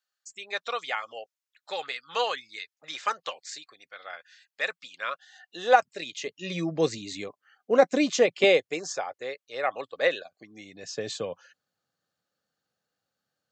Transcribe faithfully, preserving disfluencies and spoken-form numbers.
troviamo come moglie di Fantozzi, quindi per, per Pina, l'attrice Liu Bosisio. Un'attrice che, pensate, era molto bella, quindi nel senso